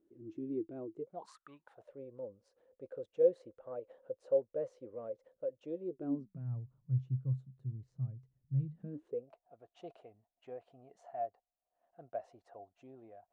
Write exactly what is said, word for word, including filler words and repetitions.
and Julia Bell did not speak for three months because Josie Pye had told Bessie Wright that Julia Bell's bow when she got up to recite made her think of a chicken jerking its head, and Bessie told Julia